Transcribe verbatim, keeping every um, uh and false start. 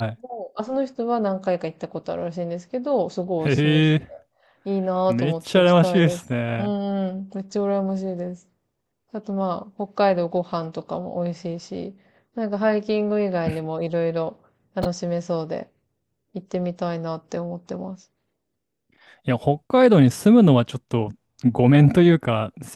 はい。もう、あ、その人は何回か行ったことあるらしいんですけど、すごいおすすめして、へえ、いいなぁとめっちゃ思って行き羨ましいでたいです。うすね。ん、めっちゃ羨ましいです。あとまあ、北海道ご飯とかも美味しいし、なんかハイキング以外にもいろいろ楽しめそうで、行ってみたいなって思ってます。いや、北海道に住むのはちょっとごめんというか、